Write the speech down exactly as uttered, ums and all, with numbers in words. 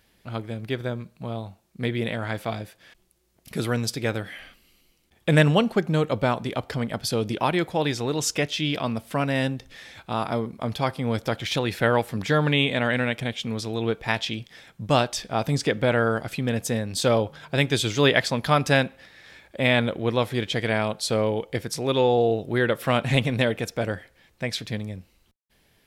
hug them, give them, well, maybe an air high five, because we're in this together. And then one quick note about the upcoming episode. The audio quality is a little sketchy on the front end. Uh, I, I'm talking with Doctor Shelley Farrell from Germany, and our internet connection was a little bit patchy, but uh, things get better a few minutes in. So I think this is really excellent content, and would love for you to check it out. So if it's a little weird up front, hang in there, it gets better. Thanks for tuning in.